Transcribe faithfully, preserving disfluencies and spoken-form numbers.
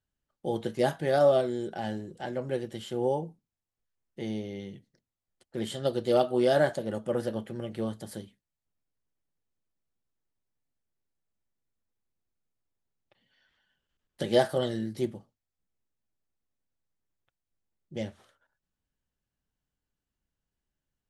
o te quedás pegado al, al, al hombre que te llevó, eh, creyendo que te va a cuidar hasta que los perros se acostumbren que vos estás ahí. Te quedás con el tipo. Bien.